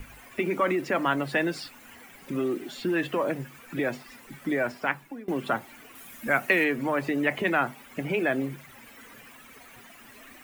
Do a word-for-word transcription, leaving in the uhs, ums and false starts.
det kan godt irritere mig, når Sannes, du ved, side af historien bliver, bliver sagt uimodsagt. Ja. Øh, hvor jeg siger, jeg kender en helt anden